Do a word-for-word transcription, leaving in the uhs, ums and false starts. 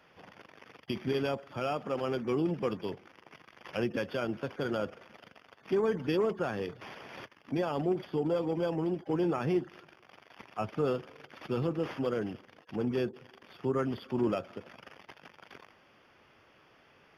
पिकलेल्या फळाप्रमाणे गळून पडतो आणि त्याच्या अंतःकरणात केवळ देवच आहे, मी अमुक सोम्या गोम्या म्हणून कोणी नाहीच असं सहज स्मरण म्हणजेच स्फुरण स्फुरू लागतं.